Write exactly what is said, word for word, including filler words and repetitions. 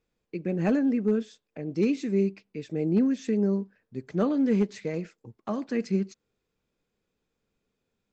Ik ben Helen Liebers en deze week is mijn nieuwe single de knallende hitschijf op Altijd Hits.